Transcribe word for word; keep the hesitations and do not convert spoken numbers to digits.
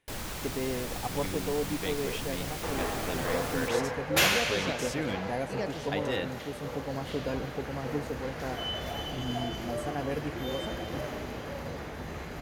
que te aporte todo tipo de, de soon. Que haga sentir cómodo, incluso un poco más frutal, un poco más dulce por esta manzana verde y jugosa.